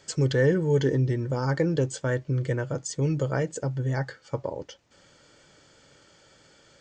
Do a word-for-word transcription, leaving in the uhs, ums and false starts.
Das Modell wurde in den Wagen der zweiten Generation bereits ab Werk verbaut.